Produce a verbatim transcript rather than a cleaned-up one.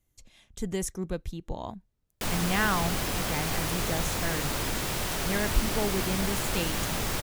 to this group of people. And now, again, as you just heard, there are people within the state